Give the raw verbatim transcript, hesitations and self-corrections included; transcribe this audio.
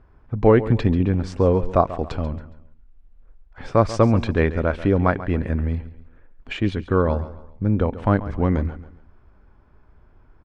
The boy continued in a slow, thoughtful tone. I saw someone today that I feel might be an enemy, but she's a girl. Men don't fight with women.